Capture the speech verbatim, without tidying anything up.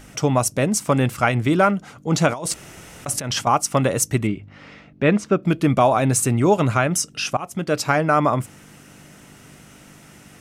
Thomas Benz von den Freien Wählern und Herausforderer Sebastian Schwarz von der S P D. Benz wirbt mit dem Bau eines Seniorenheims, Schwarz mit der Teilnahme am